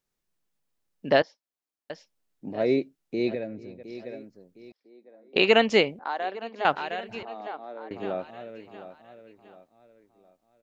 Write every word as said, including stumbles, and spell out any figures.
दस दस भाई एक रन से एक रन से एक रन से आरआर के खिलाफ आरआर के खिलाफ